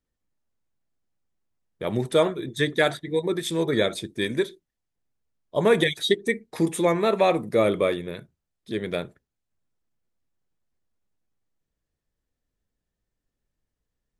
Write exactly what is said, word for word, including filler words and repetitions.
Ya muhtemelen Jack gerçek olmadığı için o da gerçek değildir. Ama gerçekte kurtulanlar vardı galiba yine gemiden.